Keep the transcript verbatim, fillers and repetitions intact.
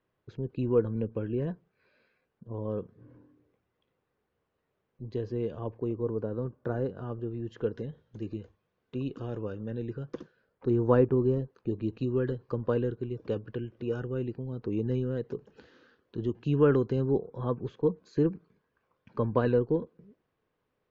उसमें कीवर्ड हमने पढ़ लिया है। और जैसे आपको एक और बताता हूँ, ट्राई आप जब यूज करते हैं, देखिए टी आर वाई मैंने लिखा तो ये वाइट हो गया है क्योंकि ये कीवर्ड है। कंपाइलर के लिए कैपिटल टी आर वाई लिखूँगा तो ये नहीं हुआ है। तो तो जो कीवर्ड होते हैं वो आप उसको सिर्फ कंपाइलर को